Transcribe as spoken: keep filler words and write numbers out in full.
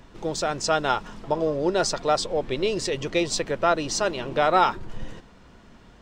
kung saan sana mangunguna sa class opening si Education Secretary Sani Angara.